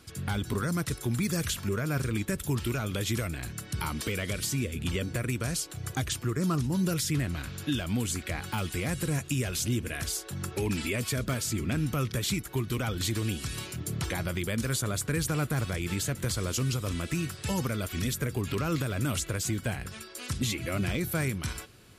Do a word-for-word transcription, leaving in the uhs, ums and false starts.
el programa que et convida a explorar la realitat cultural de Girona. Amb Pere Garcia i Guillem Terribas explorem el món del cinema, la música, el teatre i els llibres. Un viatge apassionant pel teixit cultural gironí. Cada divendres a les tres de la tarda i dissabtes a les onze del matí obre la finestra cultural de la nostra ciutat. Girona F M.